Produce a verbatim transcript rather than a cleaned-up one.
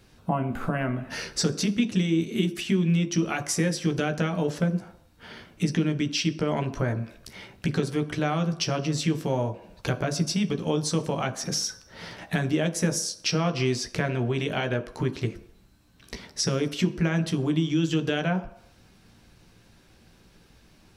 on-prem. So typically, if you need to access your data often, it's going to be cheaper on-prem because the cloud charges you for capacity, but also for access. And the access charges can really add up quickly. So if you plan to really use your data,